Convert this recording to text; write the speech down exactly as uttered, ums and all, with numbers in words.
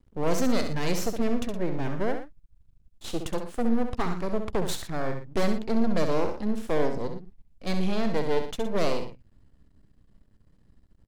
Wasn't it nice of him to remember? She took from her pocket a postcard bent in the middle and folded, and handed it to Ray.